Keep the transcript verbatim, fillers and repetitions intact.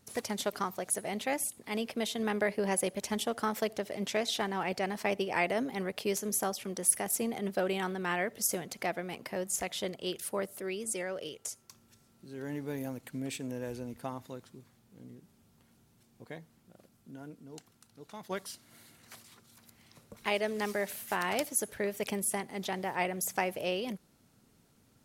Potential conflicts of interest. Any commission member who has a potential conflict of interest shall now identify the item and recuse themselves from discussing and voting on the matter pursuant to Government Code Section eight four three oh eight. Is there anybody on the commission that has any conflicts with any? Okay, uh, none, no, no conflicts. Item number five is approve the consent agenda items five A and